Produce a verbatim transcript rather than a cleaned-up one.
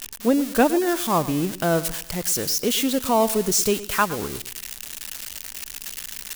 When Governor Hobby of Texas issues a call for the state cavalry,